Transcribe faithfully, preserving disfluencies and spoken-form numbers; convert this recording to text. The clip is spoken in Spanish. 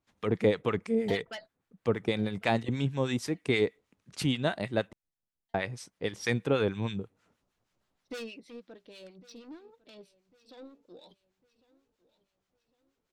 Porque, Tal porque, cual. porque en el kanji mismo dice que China es la es el centro del mundo. Sí, sí, porque en chino es Zhongguo.